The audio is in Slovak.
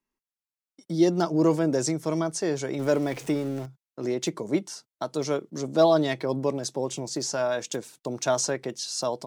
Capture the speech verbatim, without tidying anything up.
jedna úroveň dezinformácie, že Ivermectin lieči COVID a to, že, že veľa nejaké odborné spoločnosti sa ešte v tom čase, keď sa o tom